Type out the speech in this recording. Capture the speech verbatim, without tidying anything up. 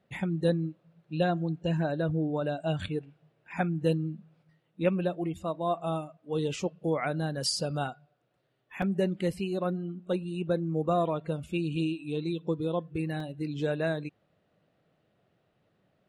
حمدا لا منتهى له ولا آخر، حمدا يملأ الفضاء ويشق عنان السماء، حمدا كثيرا طيبا مباركا فيه يليق بربنا ذي الجلال